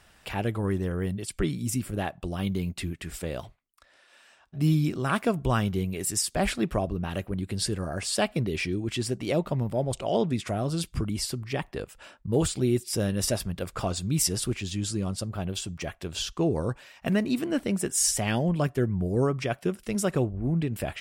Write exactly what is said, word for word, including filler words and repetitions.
category they're in, it's pretty easy for that blinding to, to fail. The lack of blinding is especially problematic when you consider our second issue, which is that the outcome of almost all of these trials is pretty subjective. Mostly it's an assessment of cosmesis, which is usually on some kind of subjective score. And then even the things that sound like they're more objective, things like a wound infection,